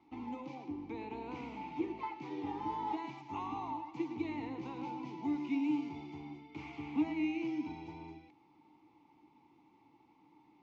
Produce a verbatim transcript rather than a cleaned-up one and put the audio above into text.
know better. You got the love that's all together, working, playing.